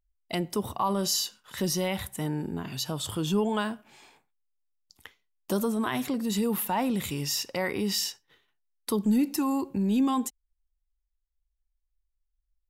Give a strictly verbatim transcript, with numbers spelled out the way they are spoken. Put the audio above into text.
en toch alles gezegd en nou, zelfs gezongen, dat het dan eigenlijk dus heel veilig is. Er is tot nu toe niemand